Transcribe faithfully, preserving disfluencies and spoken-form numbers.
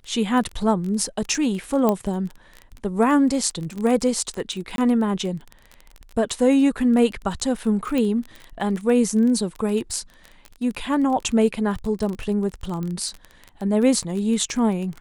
She had plums, a tree full of them, the roundest and reddest that you can imagine. But though you can make butter from cream and raisins of grapes, you cannot make an apple dumpling with plums, and there is no use trying.